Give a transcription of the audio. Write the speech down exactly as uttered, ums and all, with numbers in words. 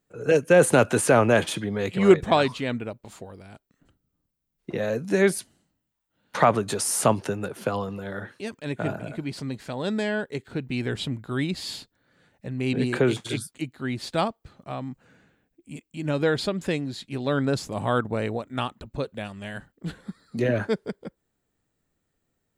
That that's not the sound that should be making. You right had probably now. jammed it up before that. Yeah, there's probably just something that fell in there. Yep, and it could uh, it could be something fell in there. It could be there's some grease, and maybe it, it, just... it, it greased up. Um, you, you know, there are some things you learn this the hard way. What not to put down there. Yeah.